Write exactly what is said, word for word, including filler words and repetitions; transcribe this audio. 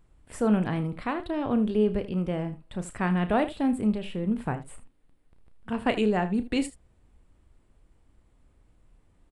Sohn und einen Kater und lebe in der Toskana Deutschlands in der schönen Pfalz. Raffaela, wie bist